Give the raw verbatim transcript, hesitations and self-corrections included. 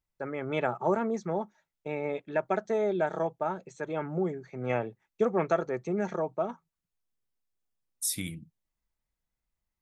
También, mira, ahora mismo, eh, la parte de la ropa estaría muy genial. Quiero preguntarte, ¿tienes ropa? Sí,